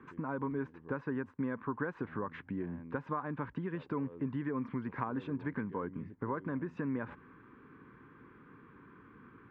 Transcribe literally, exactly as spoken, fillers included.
Album ist, dass wir jetzt mehr Progressive Rock spielen. Das war einfach die Richtung, in die wir uns musikalisch entwickeln wollten. Wir wollten ein bisschen mehr